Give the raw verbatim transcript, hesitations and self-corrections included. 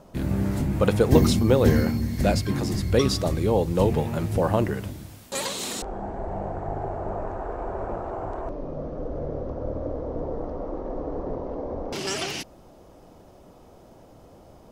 But if it looks familiar, that's because it's based on the old Noble M four hundred.